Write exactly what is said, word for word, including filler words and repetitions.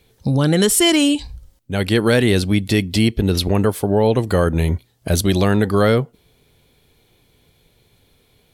one in the city. Now get ready as we dig deep into this wonderful world of gardening as we learn to grow